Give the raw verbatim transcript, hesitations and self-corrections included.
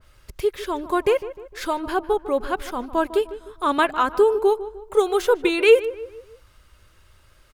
আর্থিক সঙ্কটের সম্ভাব্য প্রভাব সম্পর্কে আমার আতঙ্ক ক্রমশ বেড়েই